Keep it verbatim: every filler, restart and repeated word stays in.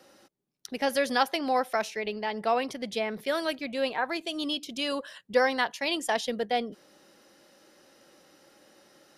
Because there's nothing more frustrating than going to the gym, feeling like you're doing everything you need to do during that training session, but then